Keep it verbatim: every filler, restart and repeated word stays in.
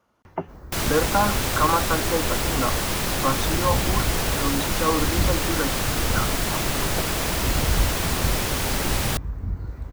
Bertan, kama saltzea aipatzen da, pasio, ur edo bizitza urdin zaitu daitezkeena.